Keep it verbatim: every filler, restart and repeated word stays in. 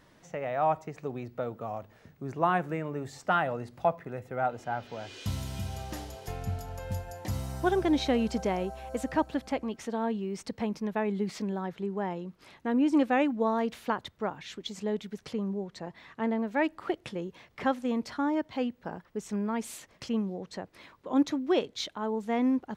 S A A artist Louise Bogard, whose lively and loose style is popular throughout the Southwest. What I'm going to show you today is a couple of techniques that I use to paint in a very loose and lively way. Now I'm using a very wide flat brush which is loaded with clean water, and I'm going to very quickly cover the entire paper with some nice clean water, onto which I will then